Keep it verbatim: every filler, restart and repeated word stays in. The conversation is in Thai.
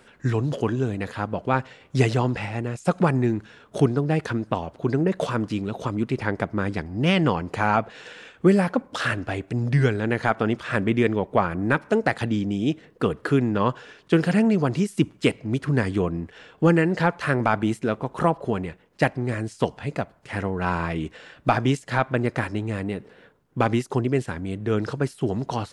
ล้นพ้นเลยนะครับบอกว่าอย่ายอมแพ้นะสักวันหนึ่งคุณต้องได้คำตอบคุณต้องได้ความจริงและความยุติธรรมกลับมาอย่างแน่นอนครับเวลาก็ผ่านไปเป็นเดือนแล้วนะครับตอนนี้ผ่านไปเดือนกว่าๆนับตั้งแต่คดีนี้เกิดขึ้นเนาะจนกระทั่งในวันที่สิบเจ็ดมิถุนายนวันนั้นครับทางบาร์บิสแล้วก็ครอบครัวเนี่ยจัดงานศพให้กับแคโรไลน์บาร์บิสครับบรรยากาศในงานเนี่ยบาร์บิสคนที่เป็นสามีเดินเข้าไปสวมกอด